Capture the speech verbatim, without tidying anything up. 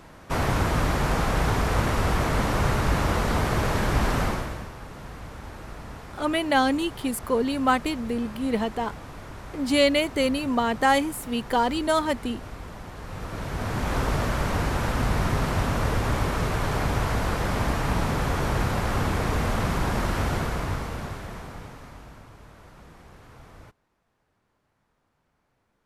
અમે નાની ખિસકોલી માટે દિલગીર હતા, જેને તેની માતાએ સ્વીકારી ન હતી.